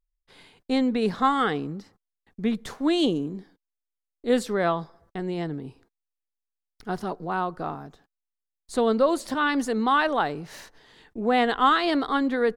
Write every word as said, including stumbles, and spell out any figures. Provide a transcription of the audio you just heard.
in behind, between Israel and the enemy. I thought, wow, God. So in those times in my life, when I am under attack,